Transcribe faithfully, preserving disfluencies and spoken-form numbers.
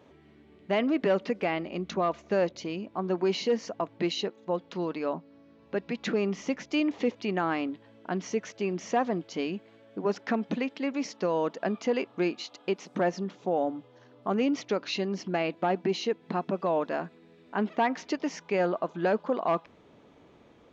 Then we built again in twelve thirty on the wishes of Bishop Volturio, but between sixteen fifty-nine and sixteen seventy it was completely restored until it reached its present form on the instructions made by Bishop Pappagoda, and thanks to the skill of local architects